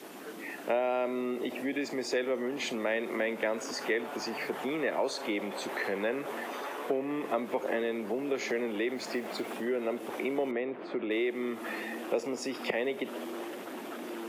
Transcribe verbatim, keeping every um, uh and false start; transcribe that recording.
Ähm, ich würde es mir selber wünschen, mein, mein ganzes Geld, das ich verdiene, ausgeben zu können, um einfach einen wunderschönen Lebensstil zu führen, einfach im Moment zu leben, dass man sich keine Gedanken